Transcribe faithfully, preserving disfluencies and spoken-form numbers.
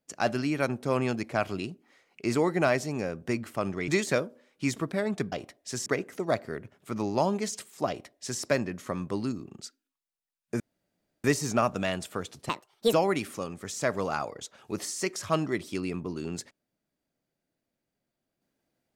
Adelier Antonio de Carli, is organizing a big fundraiser. To do so, he's preparing to bite to break the record for the longest flight suspended from balloons. This is not the man's first attempt. He's already flown for several hours with six hundred helium balloons